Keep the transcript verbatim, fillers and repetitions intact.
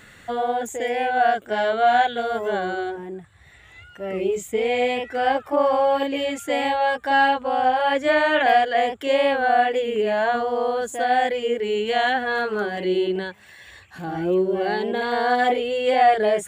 ओ सेवकवा लोगन कैसे क खोली सेवका बजड़ल केवड़िया ओ शरीरिया हमरी न हौवा नारियर